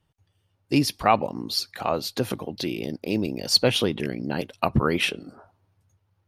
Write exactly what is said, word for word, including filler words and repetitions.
These problems cause difficulty in aiming especially during night operation.